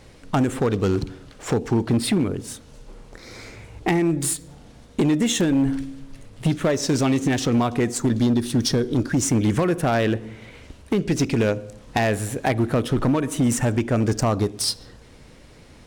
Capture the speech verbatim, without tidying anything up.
unaffordable for poor consumers. And in addition, the prices on international markets will be in the future increasingly volatile, in particular as agricultural commodities have become the target